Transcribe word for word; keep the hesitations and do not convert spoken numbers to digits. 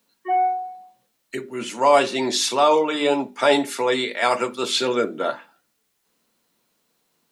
It was rising slowly and painfully out of the cylinder.